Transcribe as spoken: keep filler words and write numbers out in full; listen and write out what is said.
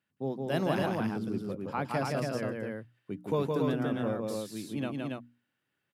Well, well then, then what happens, happens is we put podcasts out there, we quote them in our books, we, you know, you know,